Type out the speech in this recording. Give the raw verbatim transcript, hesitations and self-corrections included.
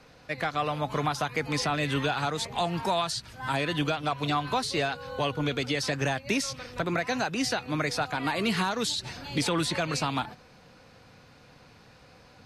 Mereka kalau mau ke rumah sakit misalnya juga harus ongkos, akhirnya juga nggak punya ongkos ya, walaupun B P J S-nya gratis, tapi mereka nggak bisa memeriksakan. Nah ini harus disolusikan bersama.